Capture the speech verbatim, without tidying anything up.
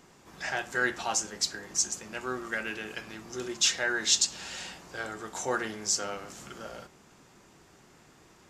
had very positive experiences. They never regretted it, and they really cherished the recordings of the